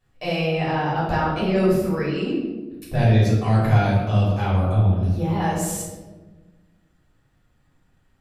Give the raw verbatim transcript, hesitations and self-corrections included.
a uh, about A O three. That is an archive of our own. Yes.